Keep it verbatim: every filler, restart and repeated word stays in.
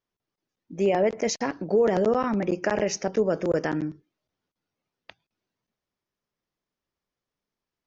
Diabetesa gora doa Amerikar Estatu Batuetan.